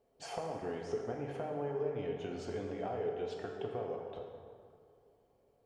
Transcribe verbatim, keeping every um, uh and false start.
foundries that many family lineages in the Aya district developed.